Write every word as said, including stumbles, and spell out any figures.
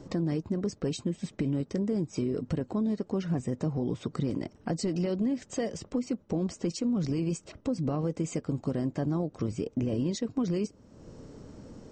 та навіть небезпечною суспільною тенденцією, переконує також газета «Голос України». Адже для одних це спосіб помсти чи можливість позбавитися конкурента на окрузі, для інших – можливість